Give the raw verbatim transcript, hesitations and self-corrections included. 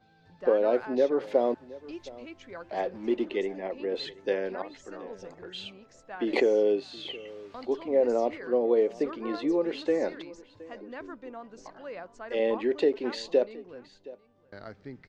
but I've never found at mitigating that risk than entrepreneurial thinkers. Because looking at an entrepreneurial way of thinking is you understand, and you're taking steps. I think